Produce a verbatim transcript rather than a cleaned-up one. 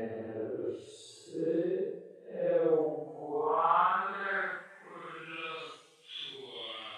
Se è uguale